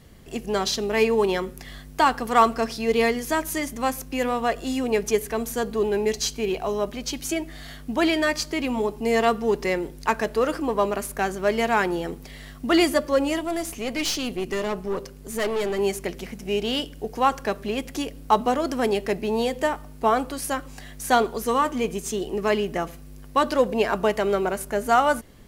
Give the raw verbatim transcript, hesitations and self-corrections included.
и в нашем районе. Так, в рамках ее реализации с двадцать первого июня в детском саду номер четыре Алла-Плечипсин были начаты ремонтные работы, о которых мы вам рассказывали ранее. Были запланированы следующие виды работ: замена нескольких дверей, укладка плитки, оборудование кабинета, пантуса, санузла для детей-инвалидов. Подробнее об этом нам рассказала